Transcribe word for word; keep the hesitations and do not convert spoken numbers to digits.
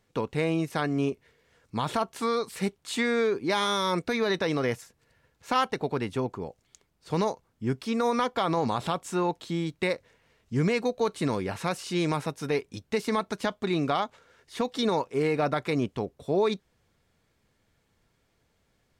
と店員さんに摩擦折衷やーんと言われたいのです。さてここでジョークを。その雪の中の摩擦を聞いて夢心地の優しい摩擦で言ってしまったチャップリンが初期の映画だけにとこう言って